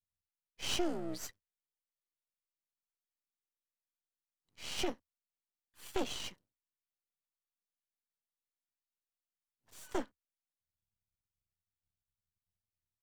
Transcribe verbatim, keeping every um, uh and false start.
shoes. Sh, fish. Th,